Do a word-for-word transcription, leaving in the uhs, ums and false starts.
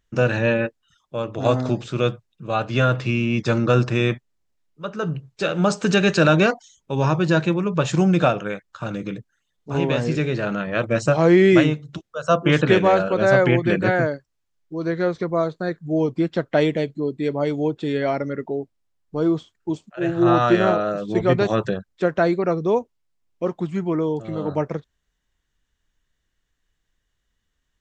अंदर है, और बहुत हाँ खूबसूरत वादियां थी, जंगल थे। मतलब ज- मस्त जगह चला गया। और वहां पे जाके वो लोग मशरूम निकाल रहे हैं खाने के लिए। भाई ओ वैसी भाई। जगह जाना है यार, वैसा। भाई भाई तू वैसा पेट उसके ले ले पास यार, पता वैसा है वो पेट ले ले देखा तू। है, वो देखा है उसके पास ना एक वो होती है चटाई टाइप की होती है भाई, वो चाहिए यार मेरे को। भाई उस उस अरे वो वो होती हाँ है ना, यार, उससे वो क्या भी होता है, बहुत है। चटाई को रख दो और कुछ भी बोलो कि मेरे को हाँ। बटर